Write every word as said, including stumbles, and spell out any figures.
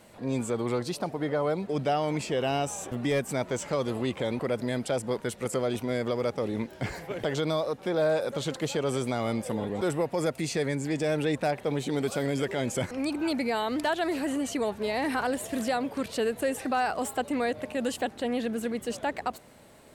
Nic za dużo. Gdzieś tam pobiegałem. Udało mi się raz wbiec na te schody w weekend. Akurat miałem czas, bo też pracowaliśmy w laboratorium. Także no tyle, troszeczkę się rozeznałem, co mogłem. To już było po zapisie, więc wiedziałem, że i tak to musimy dociągnąć do końca. Nigdy nie biegałam. Zdarza mi się chodzić na siłownię, ale stwierdziłam, kurczę, to jest chyba ostatnie moje takie doświadczenie, żeby zrobić coś tak